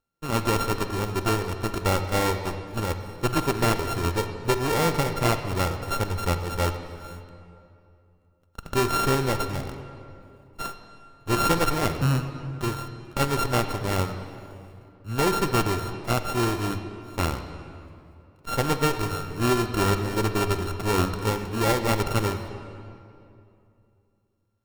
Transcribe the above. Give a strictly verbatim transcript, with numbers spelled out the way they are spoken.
I guess like at the end of the day, I think about all of the, you know, the people matter here, but, but we're all kind of talking about it to some extent, is like, there's so much land. There's so much land. Mm-hmm. There's endless amounts of land. Most of it is absolutely fine. Some of it is really good, and a little bit of it is great, and we all want to kind of